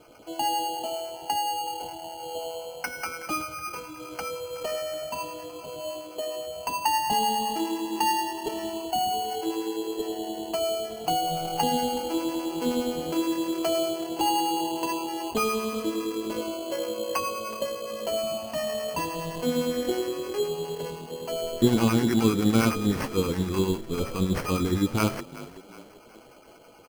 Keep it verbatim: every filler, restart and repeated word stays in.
این آهنگ مورد نقد نیست، این رو بخوانیم سالگی پس